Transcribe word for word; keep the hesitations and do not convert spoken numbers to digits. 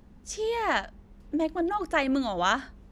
เชี่ยแม็กมันนอกใจมึงเหรอวะ